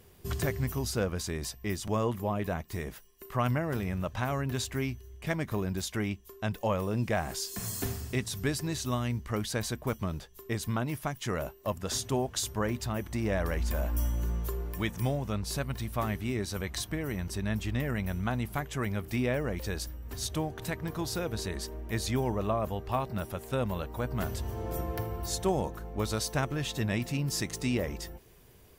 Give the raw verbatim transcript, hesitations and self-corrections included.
Technical Services is worldwide active, primarily in the power industry, chemical industry and oil and gas. Its business line process equipment is manufacturer of the Stork spray type deaerator. With more than seventy-five years of experience in engineering and manufacturing of deaerators, Stork Technical Services is your reliable partner for thermal equipment. Stork was established in eighteen sixty-eight.